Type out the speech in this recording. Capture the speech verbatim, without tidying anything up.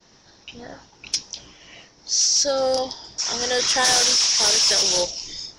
Yeah. So I'm gonna try all these products that will